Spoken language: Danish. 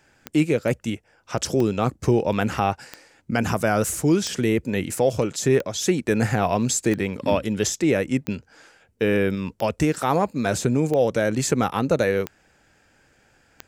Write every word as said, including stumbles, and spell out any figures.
ikke rigtig har troet nok på, og man har, man har været fodslæbende i forhold til at se denne her omstilling mm. og investere i den. Øhm, og det rammer dem altså nu, hvor der ligesom er andre, der